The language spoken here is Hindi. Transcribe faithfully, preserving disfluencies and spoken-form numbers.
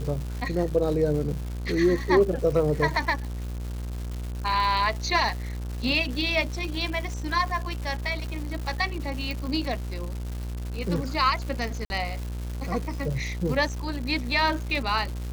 था, स्नैप बना लिया मैंने, तो ये ये करता था मैं तो। हाँ अच्छा, ये ये अच्छा ये मैंने सुना था कोई करता है, लेकिन मुझे पता नहीं था कि ये तुम ही करते हो, ये तो मुझे आज पता चला है। अच्छा। पूरा स्कूल बीत गया उसके बाद।